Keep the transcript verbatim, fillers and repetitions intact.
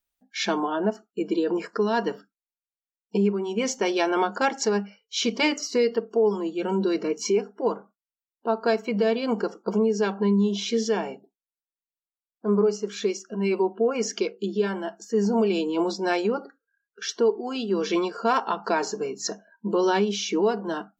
шаманов и древних кладов. Его невеста Яна Макарцева считает все это полной ерундой до тех пор, пока Федоренков внезапно не исчезает. Бросившись на его поиски, Яна с изумлением узнает, что у ее жениха, оказывается, была еще одна